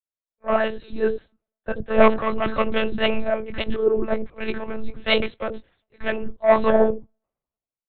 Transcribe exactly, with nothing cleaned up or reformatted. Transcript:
Right, yes, that they are not convincing. Uh, we can do like very convincing things, but we can also